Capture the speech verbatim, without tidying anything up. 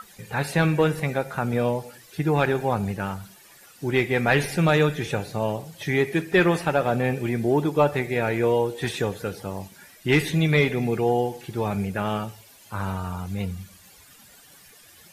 다시 한번 생각하며 기도하려고 합니다. 우리에게 말씀하여 주셔서 주의 뜻대로 살아가는 우리 모두가 되게 하여 주시옵소서. 예수님의 이름으로 기도합니다. 아멘.